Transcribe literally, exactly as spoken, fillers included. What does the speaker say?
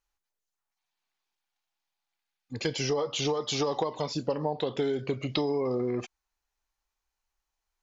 Ok, tu joues à, tu joues à, tu joues à quoi principalement? Toi, t'es, t'es plutôt. euh,